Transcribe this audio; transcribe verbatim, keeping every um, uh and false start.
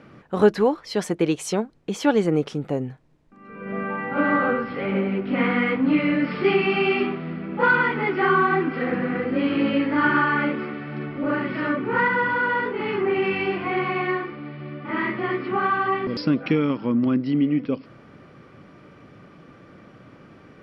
Retour sur cette élection et sur les années Clinton. Oh, say, can you see by the dawn's early light what so proudly we hailed at the twilight. cinq heures moins dix minutes heure